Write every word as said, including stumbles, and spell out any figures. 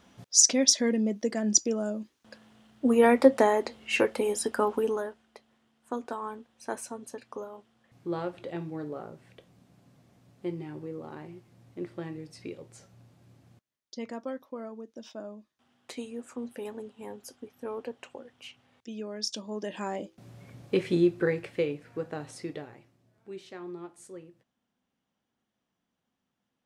scarce heard amid the guns below. We are the dead, short days ago we lived, fell dawn, saw sunset glow. Loved and were loved, and now we lie in Flanders fields. Take up our quarrel with the foe. To you from failing hands we throw the torch. Be yours to hold it high. If ye break faith with us who die, we shall not sleep.